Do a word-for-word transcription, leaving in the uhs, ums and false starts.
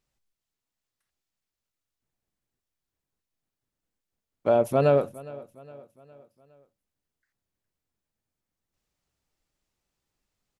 ف- فانا